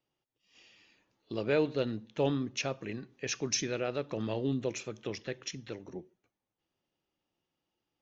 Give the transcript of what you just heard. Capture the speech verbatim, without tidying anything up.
La veu d'en Tom Chaplin és considerada com a un dels factors d'èxit del grup.